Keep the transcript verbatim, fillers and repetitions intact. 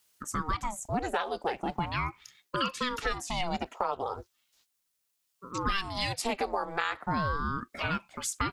So what does what does that look like? Like when your when your team comes to you with a problem, when you take a more macro kind of perspective